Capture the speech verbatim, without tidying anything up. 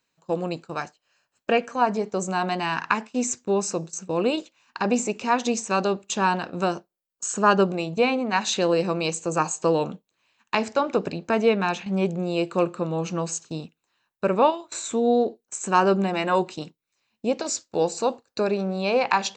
komunikovať. V preklade to znamená, aký spôsob zvoliť, aby si každý svadobčan v svadobný deň našiel jeho miesto za stolom. Aj v tomto prípade máš hneď niekoľko možností. Prvou sú svadobné menovky. Je to spôsob, ktorý nie je až